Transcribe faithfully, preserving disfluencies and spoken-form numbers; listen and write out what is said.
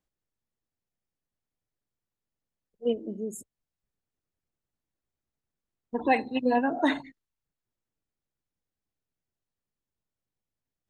Sí, sí, sí. Tranquilo, ¿no?